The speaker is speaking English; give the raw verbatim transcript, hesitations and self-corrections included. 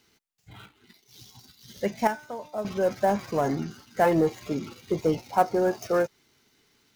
The castle of the Bethlen dynasty is a popular tourist.